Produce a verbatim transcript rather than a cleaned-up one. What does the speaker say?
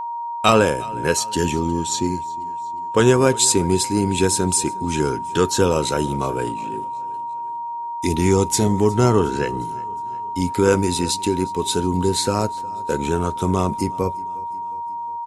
Ale nestěžuju si, poněvadž si myslím, že jsem si užil docela zajímavý život. Idiot jsem od narození. í kvé mi zjistili pod sedmdesát, takže na to mám i pap.